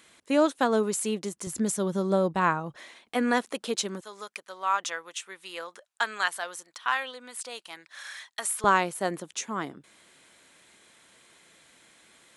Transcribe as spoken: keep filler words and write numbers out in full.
The old fellow received his dismissal with a low bow, and left the kitchen with a look at the lodger which revealed, unless I was entirely mistaken, a sly sense of triumph.